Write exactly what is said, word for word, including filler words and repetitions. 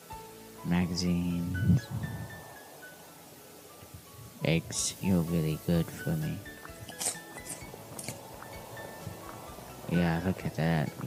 magazines. Eggs, you're really good for me. Yeah, look at that.